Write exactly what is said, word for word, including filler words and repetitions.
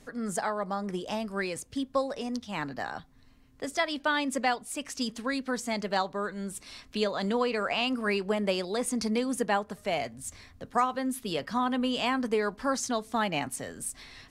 Albertans are among the angriest people in Canada. The study finds about sixty-three percent of Albertans feel annoyed or angry when they listen to news about the feds, the province, the economy, and their personal finances.